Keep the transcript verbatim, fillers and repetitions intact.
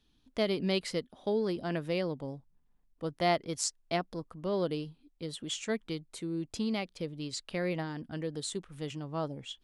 that it makes it wholly unavailable, but that its applicability is restricted to routine activities carried on under the supervision of others.